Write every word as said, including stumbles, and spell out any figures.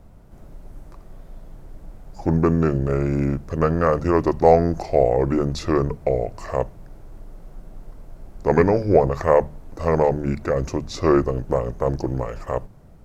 คุณเป็นหนึ่งในพนักงานที่เราจะต้องขอเรียนเชิญออกครับแต่ไม่ต้องห่วงนะครับทางเรามีการชดเชยต่างๆตามกฎหมายครับ